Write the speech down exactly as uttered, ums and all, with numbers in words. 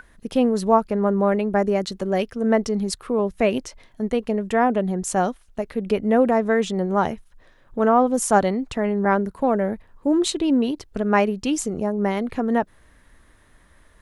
The king was walking one morning by the edge of the lake, lamenting his cruel fate, and thinking of drowning himself, that could get no diversion in life, when all of a sudden, turning round the corner, whom should he meet but a mighty decent young man coming up.